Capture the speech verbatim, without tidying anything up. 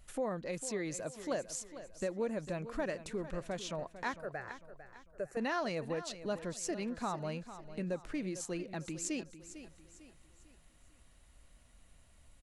formed a series of flips that would have done credit to a professional acrobat, the finale of which left her sitting calmly in the previously empty seat.